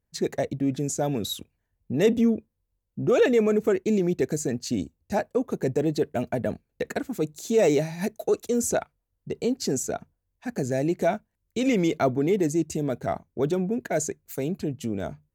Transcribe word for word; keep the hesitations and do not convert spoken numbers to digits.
cika ƙa'idojin samunsu. Na biyu, dole ne manufar ilimi ta kasance ta ɗaukaka darajar ɗan adam da ƙarfafa kiyaye haƙoƙinsa da ‘yancinsa. Haka zalika, ilimi abu ne da zai taimaka wajen bunƙasa fahimtar juna,